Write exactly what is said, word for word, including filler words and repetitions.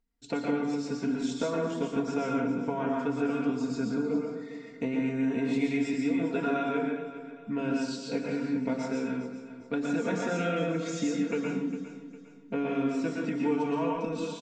Estou acabando a licenciatura de Gestão, estou a pensar para o ano fazer outra licenciatura em Engenharia Civil, não tem nada a ver, mas acredito que vai ser, vai ser, vai ser beneficente para mim. Uh, sempre tive boas notas,